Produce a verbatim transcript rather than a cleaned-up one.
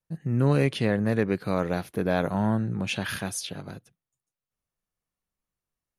نوع کرنل به کار رفته در آن مشخص شود.